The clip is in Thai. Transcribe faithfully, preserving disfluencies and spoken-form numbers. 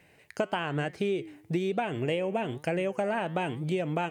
ก็ตามนะที่ดีบ้างเลวบ้างกระเลวกระลาดบ้างเยี่ยมบ้าง